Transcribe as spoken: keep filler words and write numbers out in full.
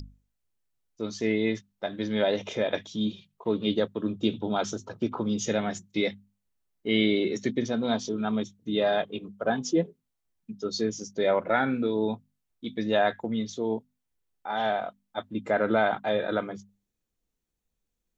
Entonces, tal vez me vaya a quedar aquí con ella por un tiempo más hasta que comience la maestría. Eh, estoy pensando en hacer una maestría en Francia, entonces estoy ahorrando y pues ya comienzo a aplicar a la, a, a la maestría